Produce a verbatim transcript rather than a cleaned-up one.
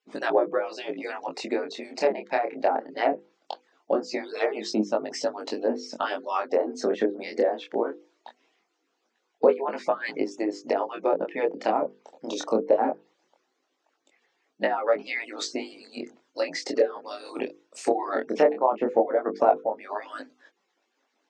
in that web browser, you're going to want to go to technicpack dot net. Once you're there, you'll see something similar to this. I am logged in, so it shows me a dashboard. What you want to find is this download button up here at the top, and just click that. Now, right here, you'll see links to download for the Technic Launcher for whatever platform you're on.